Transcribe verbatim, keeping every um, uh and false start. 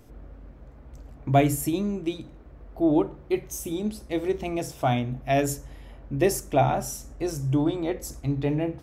By seeing the code, it seems everything is fine, as this class is doing its intended